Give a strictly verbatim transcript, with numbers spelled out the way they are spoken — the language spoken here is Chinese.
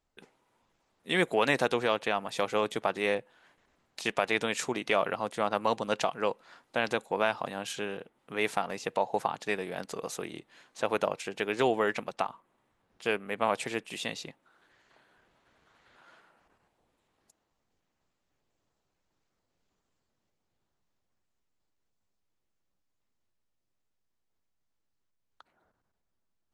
因为国内它都是要这样嘛，小时候就把这些就把这些东西处理掉，然后就让它猛猛的长肉。但是在国外好像是违反了一些保护法之类的原则，所以才会导致这个肉味儿这么大。这没办法，确实局限性。